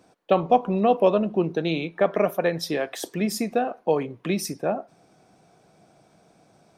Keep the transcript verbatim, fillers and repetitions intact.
Tampoc no poden contenir cap referència explícita o implícita